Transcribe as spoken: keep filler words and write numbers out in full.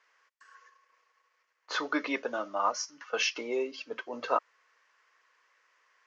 Zugegebenermaßen verstehe ich mitunter